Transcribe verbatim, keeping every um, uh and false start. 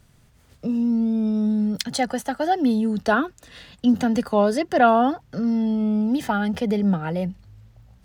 mm, cioè questa cosa mi aiuta in tante cose, però mm, mi fa anche del male.